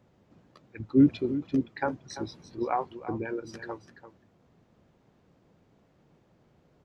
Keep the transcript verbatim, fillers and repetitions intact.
and grew to include campuses throughout Pinellas County.